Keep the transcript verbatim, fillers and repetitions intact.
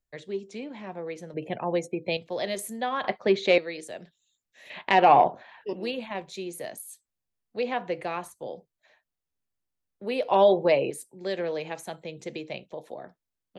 We do have a reason that we can always be thankful, and it's not a cliche reason at all. Mhm. We have Jesus. We have the gospel. We always literally have something to be thankful for.